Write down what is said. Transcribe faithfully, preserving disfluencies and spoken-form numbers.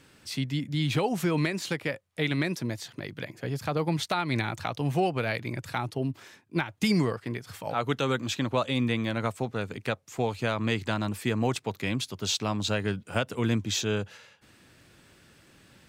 Die, die zoveel menselijke elementen met zich meebrengt. Weet je, het gaat ook om stamina, het gaat om voorbereiding, het gaat om nou, teamwork in dit geval. Nou goed, daar wil ik misschien nog wel één ding en dan ga ik voorblijven. Ik heb vorig jaar meegedaan aan de V I A Motorsport Games. Dat is, laten we zeggen, het Olympische